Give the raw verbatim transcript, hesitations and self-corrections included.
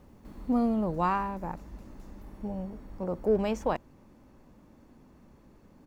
มึงหรือว่าแบบมึงหรือกูไม่สวย